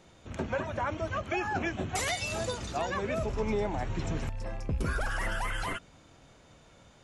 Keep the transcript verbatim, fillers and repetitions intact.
मेरे को जान दो प्लीज प्लीज। गाँव में भी सुकून नहीं है, मार की चूत।